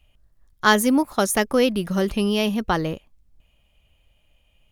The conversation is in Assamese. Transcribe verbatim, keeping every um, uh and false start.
আজি মোক সঁচাকৈয়ে দীঘল ঠেঙীয়াইহে পালে